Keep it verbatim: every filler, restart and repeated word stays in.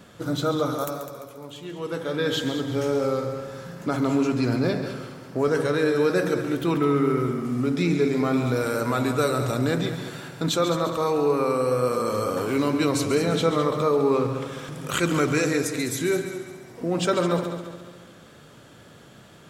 ان شاء الله فرانشير، وذاك علاش معناتها نحن موجودين هنا، وذاك وذاك بلوتو لو ديل اللي مع مع الاداره نتاع النادي. ان شاء الله نلقاو اون امبيونس باهيه، ان شاء الله نلقاو خدمه باهيه سكي سور، وان شاء الله